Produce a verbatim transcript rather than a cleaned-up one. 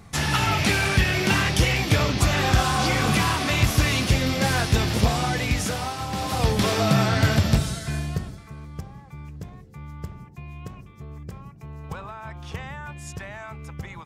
Well, I can't stand to be with